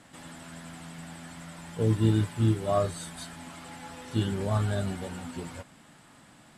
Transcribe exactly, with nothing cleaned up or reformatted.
Ogilvy was still one and then gave up.